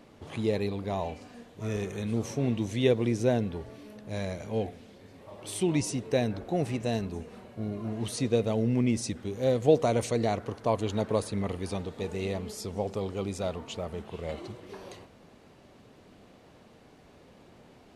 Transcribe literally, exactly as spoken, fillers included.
que era ilegal, no fundo viabilizando ou solicitando, convidando o, o cidadão, o munícipe, a voltar a falhar, porque talvez na próxima revisão do P D M se volte a legalizar o que estava incorreto.